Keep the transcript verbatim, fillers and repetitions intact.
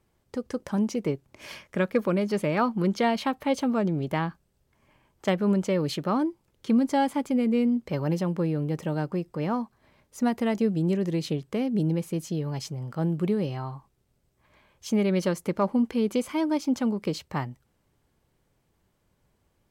툭툭 던지듯 그렇게 보내주세요. 문자 샵 팔천 번입니다. 짧은 문자에 오십 원, 긴 문자와 사진에는 백 원의 정보 이용료 들어가고 있고요. 스마트 라디오 미니로 들으실 때 미니 메시지 이용하시는 건 무료예요. 신혜림의 저스트팝 홈페이지 사용하 신청곡 게시판